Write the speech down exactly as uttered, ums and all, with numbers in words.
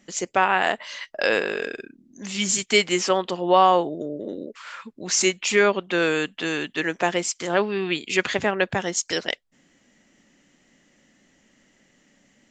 C'est pas euh, visiter des endroits où, où c'est dur de, de, de ne pas respirer. Oui, oui, oui, je préfère ne pas respirer.